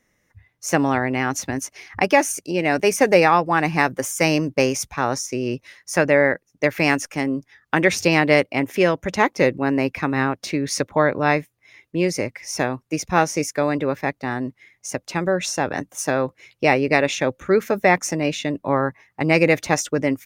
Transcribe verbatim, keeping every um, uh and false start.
similar announcements. I guess, you know, they said they all want to have the same base policy so their their fans can understand it and feel protected when they come out to support live music. So these policies go into effect on September seventh. So yeah, you got to show proof of vaccination or a negative test within